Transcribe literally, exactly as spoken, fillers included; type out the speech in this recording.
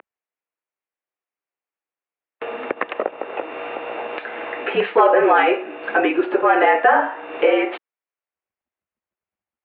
Peace, love, and light, amigos do planeta. It's